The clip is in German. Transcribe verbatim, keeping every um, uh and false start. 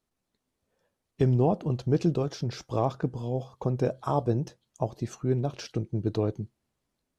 Im nord- und mitteldeutschen Sprachgebrauch konnte „Abend“ auch die frühen Nachtstunden bedeuten.